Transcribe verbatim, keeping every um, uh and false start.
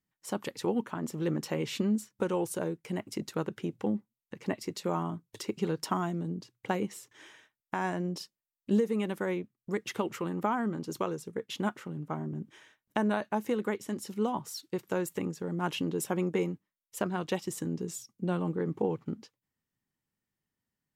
subject to all kinds of limitations, but also connected to other people, connected to our particular time and place, and living in a very rich cultural environment as well as a rich natural environment. And I, I feel a great sense of loss if those things are imagined as having been somehow jettisoned as no longer important.